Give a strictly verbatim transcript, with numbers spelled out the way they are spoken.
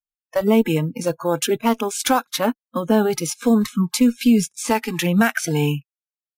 The labium is a quadripetal structure, although it is formed from two fused secondary maxillae.